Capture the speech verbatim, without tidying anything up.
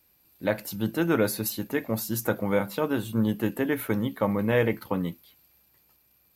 L'activité de la société consiste à convertir des unités téléphoniques en monnaie électronique.